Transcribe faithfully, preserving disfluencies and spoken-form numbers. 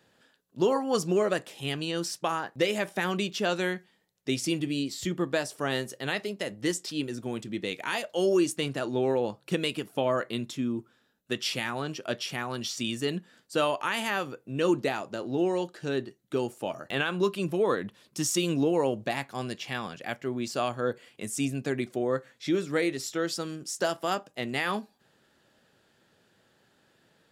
Laurel was more of a cameo spot. They have found each other. They seem to be super best friends, and I think that this team is going to be big. I always think that Laurel can make it far into the challenge, a challenge season. So I have no doubt that Laurel could go far. And I'm looking forward to seeing Laurel back on the challenge. After we saw her in season thirty-four, she was ready to stir some stuff up, and now